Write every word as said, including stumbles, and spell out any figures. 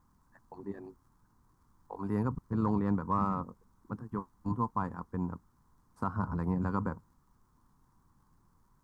ผมเรียนผมเรียนก็เป็นโรงเรียนแบบว่ามัธยมทั่วไปครับเป็นแบบสหอะไรเงี้ยแล้วก็แบบ